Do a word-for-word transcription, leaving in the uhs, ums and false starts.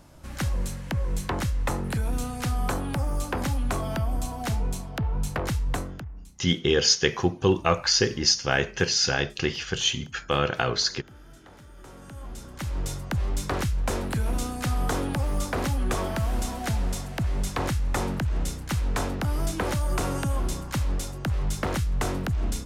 Die erste Kuppelachse ist weiter seitlich verschiebbar ausgeführt.